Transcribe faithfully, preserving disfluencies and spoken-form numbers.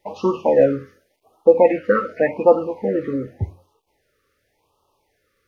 absolut faidalos. Jokaritza praktikatuko ditugu.